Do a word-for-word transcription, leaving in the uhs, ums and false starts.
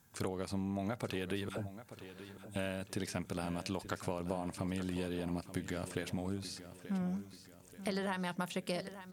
fråga som många partier driver. Eh, till exempel det här med att locka kvar barnfamiljer genom att bygga fler småhus. Mm. Eller det här med att man försöker